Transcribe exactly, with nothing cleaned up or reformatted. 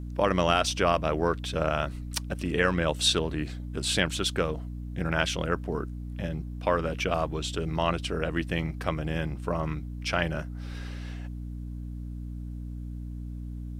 Part of my last job, I worked uh, at the airmail facility at San Francisco International Airport, and part of that job was to monitor everything coming in from China.